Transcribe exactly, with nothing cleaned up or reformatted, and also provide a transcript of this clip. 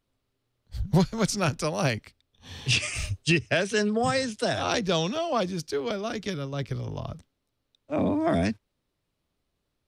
What's not to like? Yes, and why is that? I don't know. I just do. I like it. I like it a lot. Oh, all right.